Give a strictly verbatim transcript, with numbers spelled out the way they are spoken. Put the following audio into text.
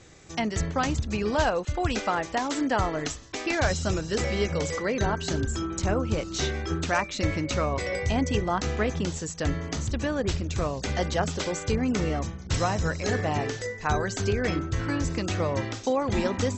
and is priced below forty-five thousand dollars. Here are some of this vehicle's great options: tow hitch, traction control, anti-lock braking system, stability control, adjustable steering wheel, driver airbag, power steering, cruise control, four-wheel disc